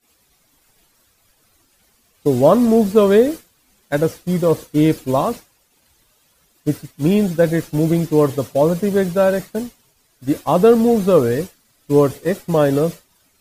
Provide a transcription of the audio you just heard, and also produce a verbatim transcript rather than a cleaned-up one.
So one moves away at a speed of a plus, which means that it's moving towards the positive x direction. The other moves away towards x minus,